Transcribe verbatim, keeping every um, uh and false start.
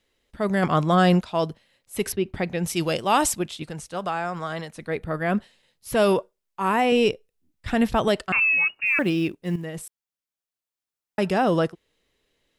program online called Six-Week Pregnancy Weight Loss, which you can still buy online. It's a great program. So I kind of felt like I'm pretty in this. I go like